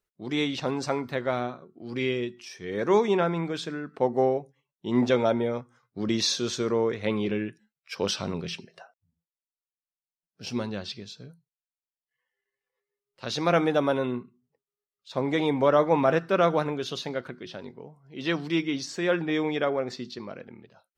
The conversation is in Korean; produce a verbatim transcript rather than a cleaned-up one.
우리의 현 상태가 우리의 죄로 인함인 것을 보고 인정하며 우리 스스로 행위를 조사하는 것입니다. 무슨 말인지 아시겠어요? 다시 말합니다마는 성경이 뭐라고 말했더라고 하는 것을 생각할 것이 아니고 이제 우리에게 있어야 할 내용이라고 하는 것을 잊지 말아야 됩니다.